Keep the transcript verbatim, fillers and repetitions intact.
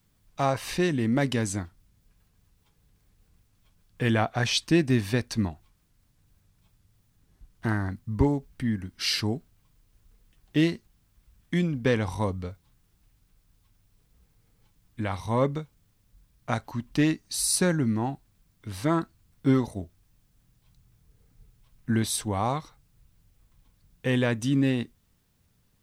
a fait les magasins. Elle a acheté des vêtements. Un beau pull chaud et une belle robe. La robe a coûté seulement vingt euros. Le soir, elle a dîné